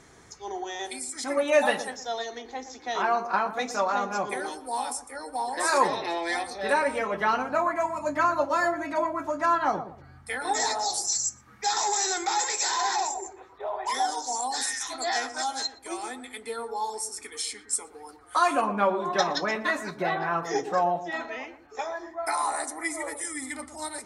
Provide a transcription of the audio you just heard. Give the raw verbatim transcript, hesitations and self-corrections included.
Gonna win. No, he isn't. Silly. I mean, K C K. I don't. I don't think so. I don't know. Errol Wallace. Errol Wallace. No. Get out of here, Logano. No, we're going with Logano. Why are they going with Logano? Errol Wallace. Go with him, baby. Go. Darryl Wallace is going to take out a gun, and Darryl Wallace is going to shoot someone. I don't know who's going to win. This is getting out of control. No, that's what he's going to do. He's going to pull out a